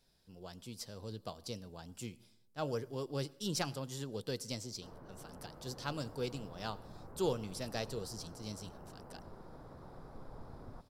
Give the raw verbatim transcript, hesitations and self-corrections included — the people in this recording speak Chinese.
什么玩具车或者保健的玩具。但我我我印象中就是我对这件事情很反感，就是他们规定我要做女生该做的事情，这件事情很反感。